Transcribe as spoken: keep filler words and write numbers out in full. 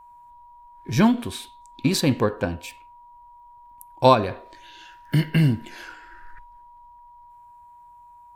juntos. Isso é importante. Olha,